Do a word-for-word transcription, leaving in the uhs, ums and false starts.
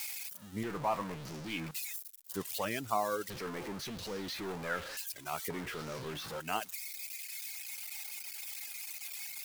near the bottom of the league. They're playing hard. They're making some plays here and there. They're not getting turnovers. They're not